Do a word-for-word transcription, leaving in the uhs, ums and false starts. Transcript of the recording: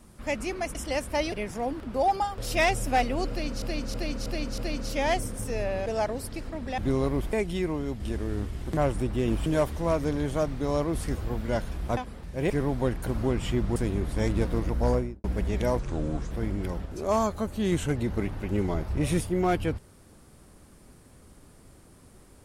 Необходимость, если я стою режем дома, часть валюты, часть белорусских рублей. Беларусь. Я гирую, гирую каждый день. У меня вклады лежат в белорусских рублях, а рубль больше и больше ценится. Я где-то уже половину потерял, что, что имел. А какие шаги предпринимать? Если снимать это...